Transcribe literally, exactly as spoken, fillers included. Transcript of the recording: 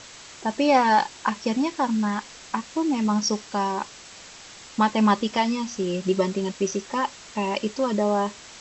Tapi ya akhirnya karena aku memang suka matematikanya sih dibandingkan fisika, kayak itu adalah